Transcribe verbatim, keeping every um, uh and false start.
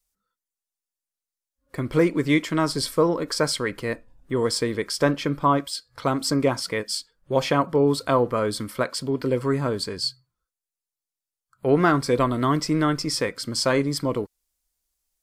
Complete with Utronaz's full accessory kit, you'll receive extension pipes, clamps and gaskets, washout balls, elbows and flexible delivery hoses. All mounted on a nineteen ninety-six Mercedes Model